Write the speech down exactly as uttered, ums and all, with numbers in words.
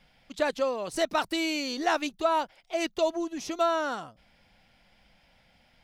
Muchachos, c'est parti! La victoire est au bout du chemin!